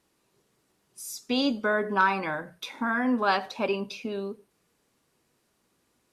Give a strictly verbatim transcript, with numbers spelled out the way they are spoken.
Speedbird Niner, turn left heading to